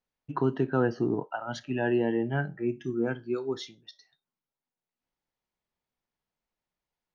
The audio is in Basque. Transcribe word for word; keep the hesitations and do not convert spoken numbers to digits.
Bikote cabezudo argazkilariarena gehitu behar diogu ezinbestean.